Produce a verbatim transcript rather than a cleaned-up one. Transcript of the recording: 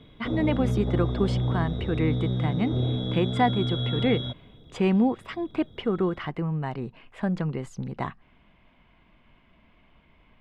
한눈에 볼 수 있도록 도식화한 표를 뜻하는 대차대조표를 재무상태표로 다듬은 말이 선정됐습니다.